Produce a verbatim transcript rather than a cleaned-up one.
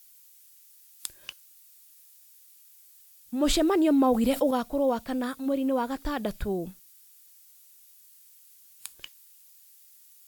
Mũcemanio maugire ugakorwo wakana mweri-inĩ wa gatandatu.